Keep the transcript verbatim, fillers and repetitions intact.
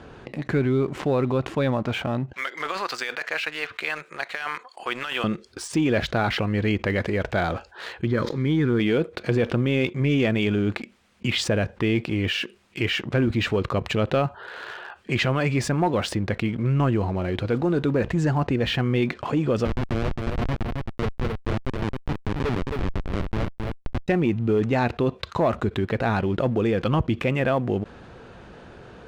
körül forgott folyamatosan. Meg, meg az volt az érdekes egyébként nekem, hogy nagyon széles társadalmi réteget ért el. Ugye a mélyről jött, ezért a mély, mélyen élők is szerették, és, és velük is volt kapcsolata, és amely egészen magas szintekig nagyon hamar eljutott. Gondoljatok bele, tizenhat évesen még, ha igaz, szemétből gyártott karkötőket árult, abból élt a napi kenyere, abból